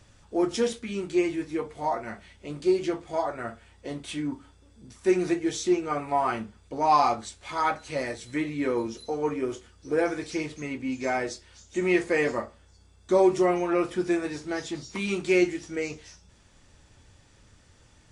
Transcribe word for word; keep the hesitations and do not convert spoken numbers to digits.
Or just be engaged with your partner. Engage your partner into things that you're seeing online. Blogs, podcasts, videos, audios, whatever the case may be, guys. Do me a favor. Go join one of those two things I just mentioned. Be engaged with me.